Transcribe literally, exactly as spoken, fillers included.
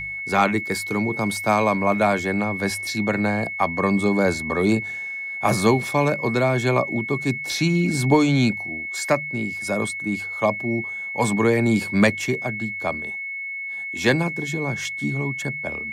Zády ke stromu tam stála mladá žena ve stříbrné a bronzové zbroji a zoufale odrážela útoky tří zbojníků, statných zarostlých chlapů, ozbrojených meči a dýkami. Žena držela štíhlou čepel.